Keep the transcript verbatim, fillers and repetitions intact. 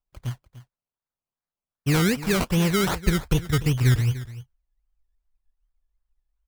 Но нет, я остановилась перед прикрытой дверью.